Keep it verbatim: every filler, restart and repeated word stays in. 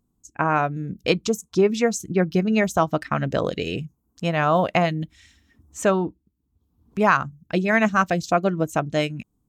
um, it just gives your, you're giving yourself accountability, you know? And so, yeah, a year and a half, I struggled with something.